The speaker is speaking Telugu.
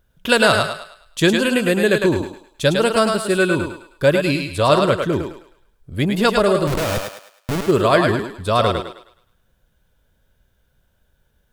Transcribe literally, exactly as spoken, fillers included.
ట్లన చంద్రుని వెన్నెలకు చంద్రకాంత శిలలు కరిగి జారునట్లు వింధ్యపర్వతమున నుండు రాళ్ళు జారవు.